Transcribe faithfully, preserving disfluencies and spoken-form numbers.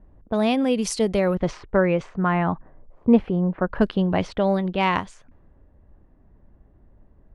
The landlady stood there with a spurious smile, sniffing for cooking by stolen gas.